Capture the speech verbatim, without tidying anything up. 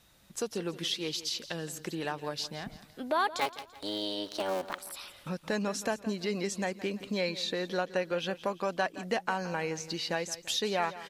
Co ty lubisz jeść z grilla właśnie? Boczek i kiełbasę. O, ten ostatni dzień jest najpiękniejszy, dlatego że pogoda idealna jest dzisiaj, sprzyja